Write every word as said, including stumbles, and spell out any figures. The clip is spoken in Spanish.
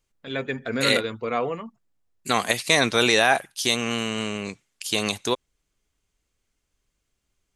En la tem- al menos en la Eh, temporada uno. no, es que en realidad quien, quien estuvo